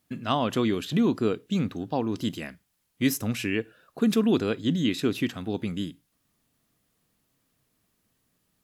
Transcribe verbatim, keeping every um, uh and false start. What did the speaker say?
南澳洲有十六个病毒暴露地点。与此同时，昆州录得一例社区传播病例。